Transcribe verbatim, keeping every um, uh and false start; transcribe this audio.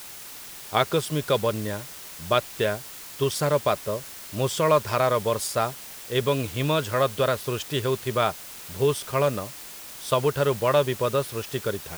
ଆକସ୍ମିକ ବନ୍ୟା, ବାତ୍ୟା, ତୁଷାରପାତ, ମୂଷଳଧାରାର ବର୍ଷା ଏବଂ ହିମଝଡ଼ ଦ୍ୱାରା ସୃଷ୍ଟି ହେଉଥିବା ଭୂସ୍ଖଳନ ସବୁଠାରୁ ବଡ଼ ବିପଦ ସୃଷ୍ଟି କରିଥାଏ ।